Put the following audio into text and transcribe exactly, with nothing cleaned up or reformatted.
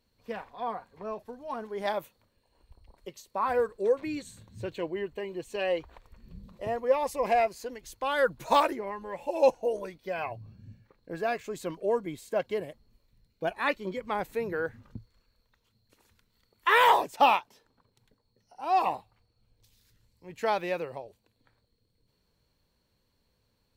Yeah, all right. Well, for one, we have expired Orbeez. Such a weird thing to say. And we also have some expired body armor. Holy cow. There's actually some Orbeez stuck in it. But I can get my finger. Ow, it's hot. Oh. Let me try the other hole.